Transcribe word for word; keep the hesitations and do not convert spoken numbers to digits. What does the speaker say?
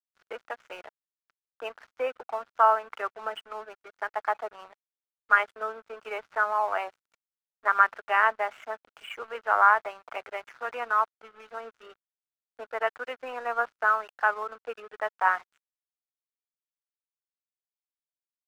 sexta-feira. Tempo seco com sol entre algumas nuvens em Santa Catarina, mais nuvens em direção ao oeste. Na madrugada, a chance de chuva isolada entre a Grande Florianópolis e Joinville. Temperaturas em elevação e calor no período da tarde.